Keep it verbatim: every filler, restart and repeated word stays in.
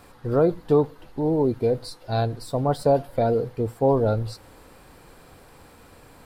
Wright took two wickets and Somerset fell to four runs.